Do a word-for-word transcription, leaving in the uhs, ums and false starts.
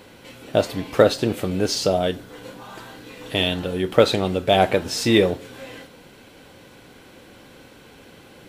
has to be pressed in from this side, and uh, you're pressing on the back of the seal.